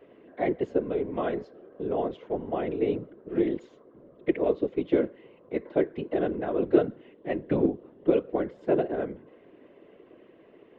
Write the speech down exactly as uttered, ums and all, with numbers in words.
anti-submarine mines launched from mine-laying drills. It also featured a thirty millimeter naval gun and two twelve point seven millimeter